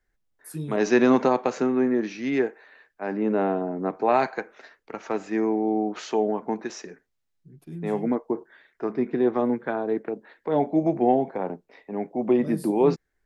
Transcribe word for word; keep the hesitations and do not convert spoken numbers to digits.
Sim. Mas ele não estava passando energia ali na, na placa para fazer o som acontecer. Tem Entendi. alguma coisa. Então tem que levar num cara aí para. Pô, é um cubo bom, cara. É um cubo aí de Mas doze.